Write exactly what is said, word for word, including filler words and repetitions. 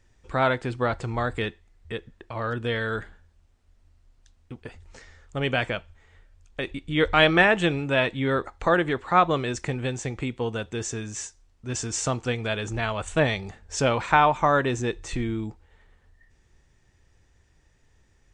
product is brought to market, it are there... Let me back up. You're, I imagine that your part of your problem is convincing people that this is this is something that is now a thing. So how hard is it to